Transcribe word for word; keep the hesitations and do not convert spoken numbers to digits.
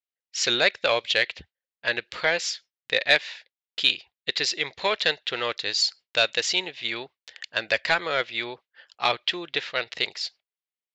Select the object and press the F key. It is important to notice that the scene view and the camera view are two different things.